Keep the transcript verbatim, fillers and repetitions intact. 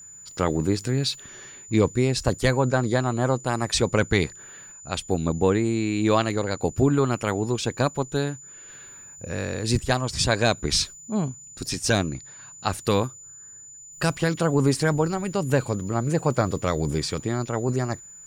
τραγουδίστριες, οι οποίες θα καίγονταν για έναν έρωτα αναξιοπρεπή. Ας πούμε, μπορεί η Ιωάννα Γεωργακοπούλου να τραγουδούσε κάποτε ε, Ζητιάνος της Αγάπης mm. του Τσιτσάνη. Αυτό κάποια άλλη τραγουδίστρια μπορεί να μην το δέχονται, να μην δεχόταν να το τραγουδήσει, ότι είναι ένα τραγούδι ανα...